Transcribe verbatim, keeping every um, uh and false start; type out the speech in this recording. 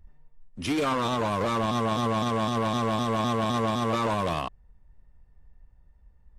G R R R R R R R R R R R R R R R.